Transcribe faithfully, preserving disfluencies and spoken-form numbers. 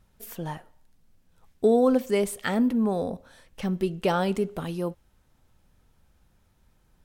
flow. All of this and more can be guided by your